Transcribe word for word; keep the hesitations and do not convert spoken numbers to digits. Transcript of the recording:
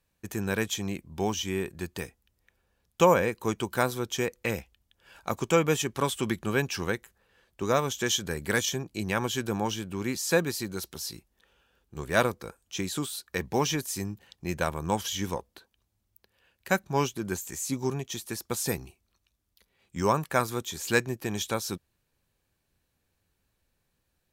наречени Божие дете. Той е, който казва, че е. Ако той беше просто обикновен човек, тогава щеше да е грешен и нямаше да може дори себе си да спаси. Но вярата, че Исус е Божият син, ни дава нов живот. Как можете да сте сигурни, че сте спасени? Йоан казва, че следните неща са